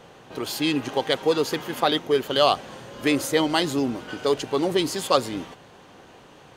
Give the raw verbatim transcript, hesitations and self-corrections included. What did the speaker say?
Patrocínio, de qualquer coisa, eu sempre falei com ele, falei, ó, vencemos mais uma. Então, tipo, eu não venci sozinho.